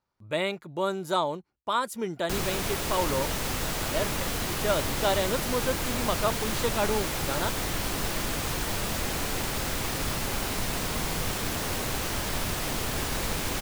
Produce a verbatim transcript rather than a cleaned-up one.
Bank बंद जावन पांच मिनटांनी बँकेंत पावलों जाल्यार बँकेच्या अधिकाऱ्यानच मजत केली म्हाका पयशे काडूंक, जाणा.